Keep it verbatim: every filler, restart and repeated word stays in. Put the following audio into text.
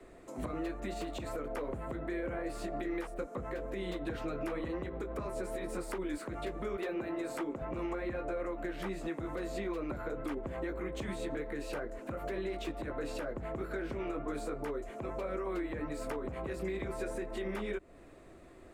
Во мне тысячи сортов, выбираю себе место, пока ты идешь на дно. Я не пытался слиться с улиц, хоть и был я на низу, но моя дорога жизни вывозила на ходу. Я кручу себе косяк, травка лечит, я босяк. Выхожу на бой с собой, но порою я не свой. Я смирился с этим миром.